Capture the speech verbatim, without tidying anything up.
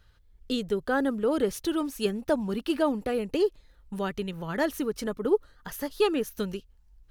ఈ దుకాణంలో rest rooms ఎంత మురికిగా ఉంటాయంటే, వాటిని వాడాల్సి వచ్చినప్పుడు అసహ్యమేస్తుంది.